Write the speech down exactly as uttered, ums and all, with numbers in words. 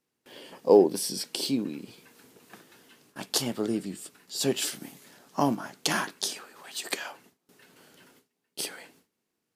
Oh, this is Kiwi. I can't believe you've searched for me. Oh my God, Kiwi, where'd you go?